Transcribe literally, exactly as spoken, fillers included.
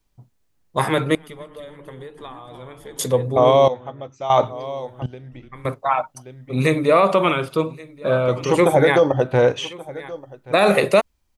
واحمد مكي برضه ايام ما كان بيطلع زمان في اتش دبور اه، ومحمد سعد والليمبي. ومحمد سعد والليمبي. اه طبعا عرفتهم. آه كنت شفت بشوفهم حاجات دي يعني. ولا ما لحقتهاش؟ لا لحقتها.